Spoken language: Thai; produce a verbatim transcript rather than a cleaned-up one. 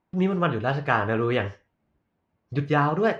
พรุ่งนี้มันวันหยุดราชการนะรู้ยังหยุดยาวด้วย